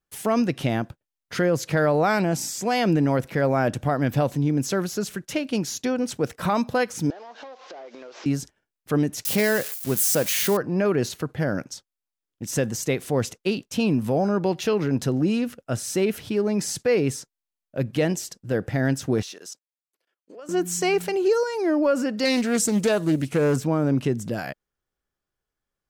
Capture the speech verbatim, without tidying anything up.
From the camp, Trails Carolina slammed the North Carolina Department of Health and Human Services for taking students with complex mental health diagnoses from its care with such short notice for parents. It said the state forced eighteen vulnerable children to leave a safe healing space against their parents' wishes. Was it safe and healing, or was it dangerous and deadly because one of them kids died?